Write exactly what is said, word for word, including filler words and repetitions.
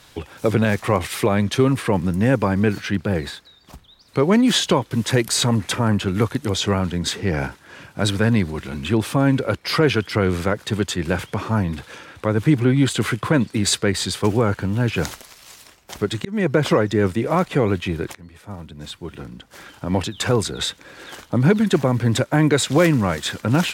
of an aircraft flying to and from the nearby military base. But when you stop and take some time to look at your surroundings here, as with any woodland, you'll find a treasure trove of activity left behind by the people who used to frequent these spaces for work and leisure. But to give me a better idea of the archaeology that can be found in this woodland and what it tells us, I'm hoping to bump into Angus Wainwright, a national